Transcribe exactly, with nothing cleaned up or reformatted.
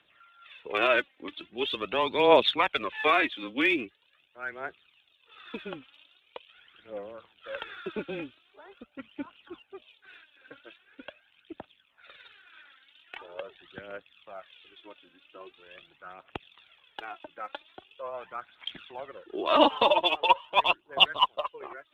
Well, that was the wuss of a dog. Oh, slap in the face with a wing. Hey, mate. Alright. Oh, that's a go. Fuck, I'm just watching this dog there in the dark. Nah, the ducks. Oh, ducks flogging it. Whoa! They're, they're restless, fully restless.